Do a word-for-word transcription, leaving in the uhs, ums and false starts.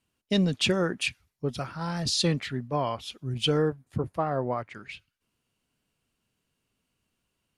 In the church was a high sentry boss reserved for fire watchers.